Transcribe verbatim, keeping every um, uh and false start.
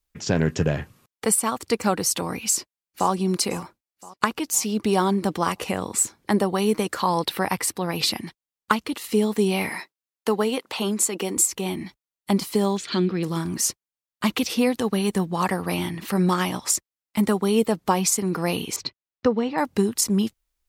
Center today. The South Dakota Stories, Volume two. I could see beyond the Black Hills and the way they called for exploration. I could feel the air, the way it paints against skin and fills hungry lungs. I could hear the way the water ran for miles and the way the bison grazed, the way our boots meet